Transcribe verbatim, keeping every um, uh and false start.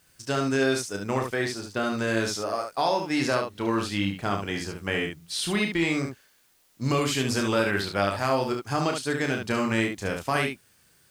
done this, the North Face has done this. Uh, all of these outdoorsy companies have made sweeping motions and letters about how the, how much they're going to donate to fight